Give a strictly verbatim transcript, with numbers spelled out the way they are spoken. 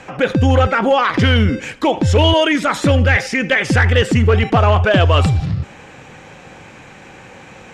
Abertura da boate, com sonorização da S dez agressiva de Parauapebas.